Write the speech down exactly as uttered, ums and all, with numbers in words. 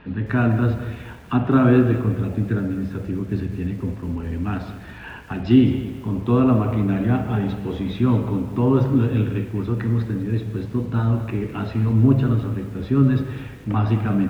de Caldas a través del contrato interadministrativo que se tiene con Promueve Más. Allí, con toda la maquinaria a disposición, con todo el recurso que hemos tenido dispuesto, dado que ha sido muchas las afectaciones, básicamente